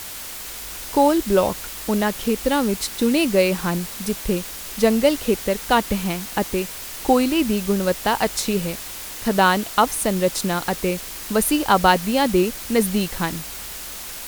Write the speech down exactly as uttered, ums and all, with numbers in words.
ਕੋਲ ਬਲਾਕ ਉਨ੍ਹਾਂ ਖੇਤਰਾਂ ਵਿੱਚ ਚੁਣੇ ਗਏ ਹਨ ਜਿੱਥੇ ਜੰਗਲ ਖੇਤਰ ਘੱਟ ਹੈ ਅਤੇ ਕੋਇਲੇ ਦੀ ਗੁਣਵੱਤਾ ਅੱਛੀ ਹੈ, ਖਦਾਨ ਅਵਸੰਰਚਨਾ ਅਤੇ ਵੱਸੀ ਆਬਾਦੀਆਂ ਦੇ ਨਜ਼ਦੀਕ ਹਨ।